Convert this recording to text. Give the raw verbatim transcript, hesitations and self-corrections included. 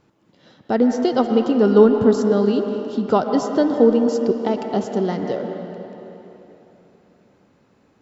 But instead of making the loan personally, he got Eastern Holdings to act as the lender.